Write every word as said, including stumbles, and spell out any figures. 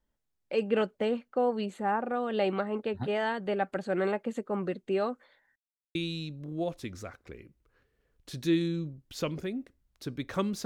eh, grotesco, bizarro, la imagen que Uh-huh. queda de la persona en la que se convirtió. What exactly? To do something? To become